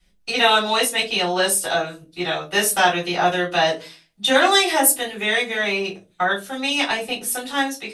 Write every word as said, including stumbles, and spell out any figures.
You know, I'm always making a list of, you know, this, that, or the other, but journaling has been very, very hard for me. I think sometimes because